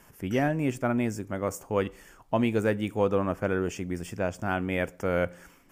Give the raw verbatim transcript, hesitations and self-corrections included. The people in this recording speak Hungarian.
figyelni, és utána nézzük meg azt, hogy amíg az egyik oldalon a felelősségbiztosításnál miért